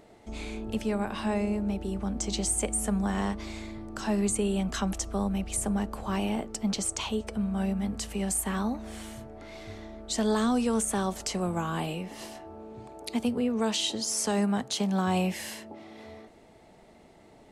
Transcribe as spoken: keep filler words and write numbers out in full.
If you're at home, maybe you want to just sit somewhere cozy and comfortable, maybe somewhere quiet, and just take a moment for yourself. Just allow yourself to arrive. I think we rush so much in life.